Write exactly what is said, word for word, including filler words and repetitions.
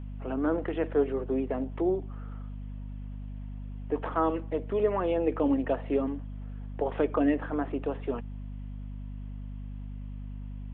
le même que j'ai fait aujourd'hui dans tous les trams et tous les moyens de communication pour faire connaître ma situation.